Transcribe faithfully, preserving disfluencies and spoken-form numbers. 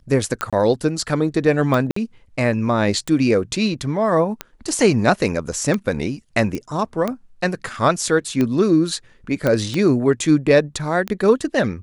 There's the Carltons coming to dinner Monday, and my studio tea tomorrow, to say nothing of the symphony and the opera and the concerts you lose because you were too dead tired to go to them.